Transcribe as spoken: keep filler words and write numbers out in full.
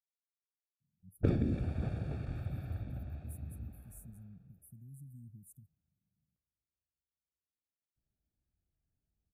For those of you who stuck